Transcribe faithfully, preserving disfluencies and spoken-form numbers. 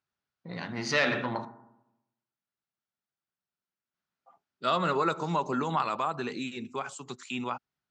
يعني زعلت أمك. اه، ما انا بقول لك هم كلهم على بعض لاقيين في واحد صوته تخين، واحد